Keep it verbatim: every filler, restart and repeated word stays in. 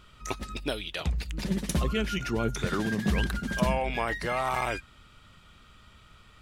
No, you don't. I can actually drive better when I'm drunk. Oh my god.